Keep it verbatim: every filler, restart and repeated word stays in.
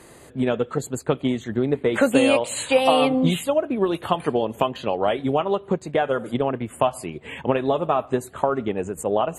you know, the Christmas cookies, you're doing the bake Cookie sale. exchange. Um, you still want to be really comfortable and functional, right? You want to look put together, but you don't want to be fussy. And what I love about this cardigan is it's a lot of